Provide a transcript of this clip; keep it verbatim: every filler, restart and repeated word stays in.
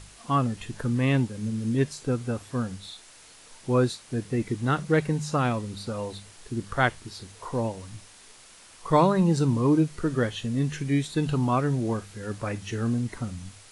honor to command them in the midst of the furnace was that they could not reconcile themselves to the practice of crawling. Crawling is a mode of progression introduced into modern warfare by German cunning.